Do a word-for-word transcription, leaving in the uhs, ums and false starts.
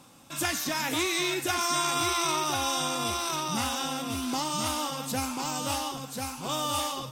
shahida mama jamala